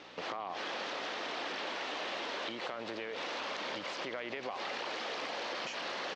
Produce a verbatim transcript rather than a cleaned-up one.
とか、いい感じでいつきがいれば